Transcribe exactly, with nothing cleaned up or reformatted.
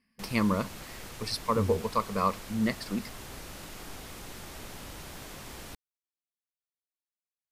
camera, which is part of what we'll talk about next week.